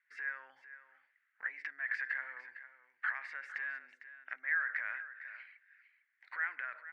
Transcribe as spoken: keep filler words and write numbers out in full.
Brazil, raised in Mexico, processed in America, ground up